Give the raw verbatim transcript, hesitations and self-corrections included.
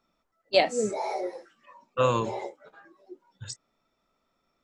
Yes. Oh.